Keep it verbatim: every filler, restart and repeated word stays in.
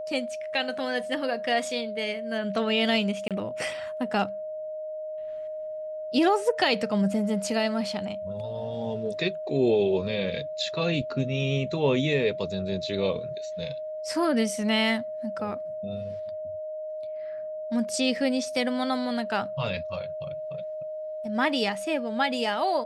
建築家の友達の方が詳しいんで、なんとも言えないんですけど、なんか、色使いとかも全然違いましたね。ああ、もう結構ね、近い国とはいえ、やっぱ全然違うんですね。そうですね。なんか、うん、モチーフにしてるものもなんか、はいはいはいはい。マリア、聖母マリアを